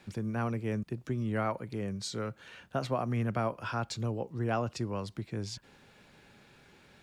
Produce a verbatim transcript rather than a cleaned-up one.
Then now and again, they'd bring you out again. So that's what I mean about hard to know what reality was, because